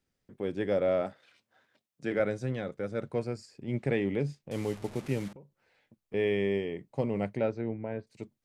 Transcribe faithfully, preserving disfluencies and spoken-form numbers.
puede llegar a, llegar a enseñarte a hacer cosas increíbles en muy poco tiempo, eh, con una clase de un maestro